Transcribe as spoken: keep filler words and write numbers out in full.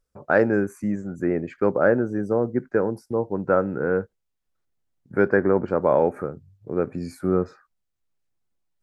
eine Season sehen. Ich glaube, eine Saison gibt er uns noch und dann äh, wird er, glaube ich, aber aufhören. Oder wie siehst du das?